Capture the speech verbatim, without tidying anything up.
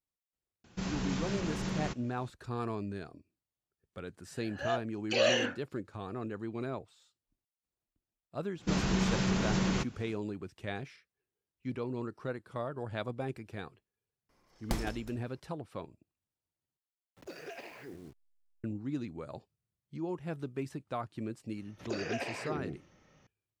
You'll be running this cat and mouse con on them, but at the same time, you'll be running a different con on everyone else. Others must accept the fact that you pay only with cash, you don't own a credit card or have a bank account. You may not even have a telephone. And really well, you won't have the basic documents needed to live in society.